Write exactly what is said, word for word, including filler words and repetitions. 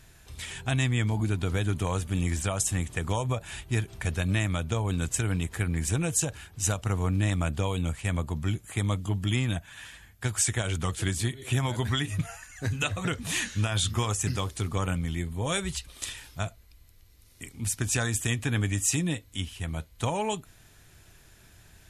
Anemije mogu da dovedu do ozbiljnih zdravstvenih tegoba, jer kada nema dovoljno crvenih krvnih zrnaca, zapravo nema dovoljno hemoglobina. Kako se kaže, doktorici? Hemoglobina. Dobro. Naš gost je doktor Goran Milivojević, specijalista interne medicine i hematolog.